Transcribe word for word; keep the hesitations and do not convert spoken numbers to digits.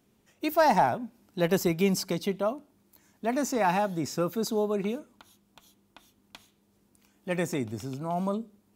If I have, let us again sketch it out. Let us say I have the surface over here. Let us say this is normal,